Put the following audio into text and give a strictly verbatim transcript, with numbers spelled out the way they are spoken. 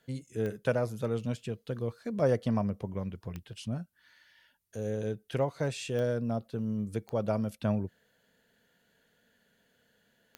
I teraz w zależności od tego chyba jakie mamy poglądy polityczne, trochę się na tym wykładamy w tę lub